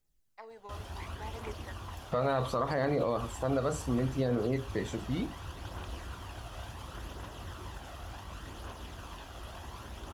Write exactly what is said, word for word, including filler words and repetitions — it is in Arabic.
قوي برضه بحبها جدا. فانا بصراحه يعني اه هستنى بس ان انت يعني ايه تشوفيه.